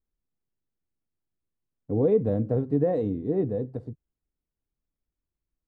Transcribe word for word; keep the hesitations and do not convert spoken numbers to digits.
هو ايه ده؟ انت في ابتدائي؟ ايه ده انت في